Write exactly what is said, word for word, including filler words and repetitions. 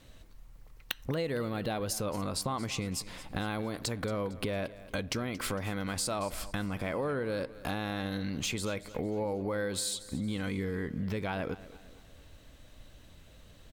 Later, when my dad was still at one of the slot machines, and I went to go get a drink for him and myself, and like I ordered it, and she's like, "Well, where's, you know, your the guy that was